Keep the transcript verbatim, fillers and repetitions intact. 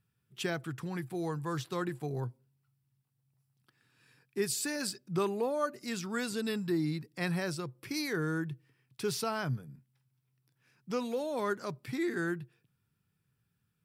chapter twenty-four and verse thirty-four, it says, the Lord is risen indeed and has appeared to Simon. The Lord appeared